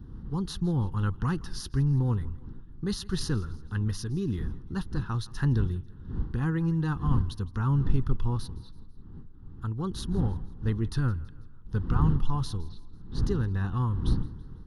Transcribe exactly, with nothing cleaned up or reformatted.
Once more on a bright spring morning, Miss Priscilla and Miss Amelia left the house tenderly, bearing in their arms the brown paper parcels. And once more they returned, the brown parcels still in their arms.